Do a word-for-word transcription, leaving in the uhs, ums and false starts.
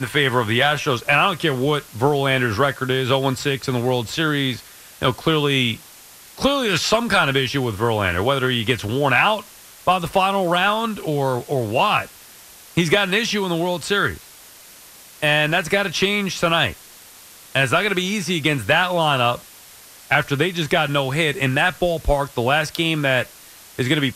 the favor of the Astros. And I don't care what Verlander's record is, oh and six in the World Series. You know, clearly, clearly there's some kind of issue with Verlander, whether he gets worn out by the final round or or what. He's got an issue in the World Series. And that's got to change tonight. And it's not going to be easy against that lineup after they just got no hit in that ballpark, the last game that is going to be